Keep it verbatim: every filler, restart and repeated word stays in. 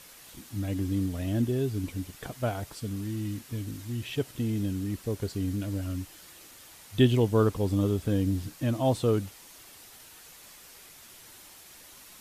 magazine land is in terms of cutbacks and re and reshifting and refocusing around digital verticals and other things, and also